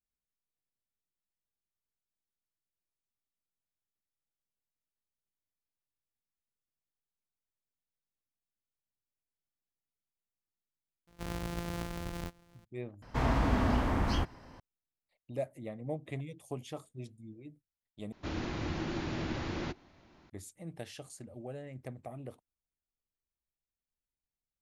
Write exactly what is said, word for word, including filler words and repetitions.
بالضبط. لا يعني ممكن يدخل شخص جديد يعني، بس انت الشخص الاولاني انت متعلق